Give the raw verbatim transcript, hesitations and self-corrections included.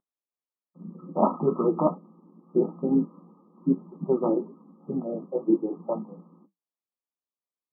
After breakup, Kirsten keeps the right to know everyday something.